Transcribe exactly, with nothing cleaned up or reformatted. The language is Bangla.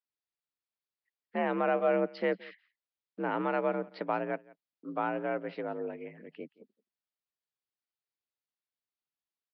হ্যাঁ, আমার আবার হচ্ছে না আমার আবার হচ্ছে বার্গার, বার্গার বেশি ভালো লাগে আরকি।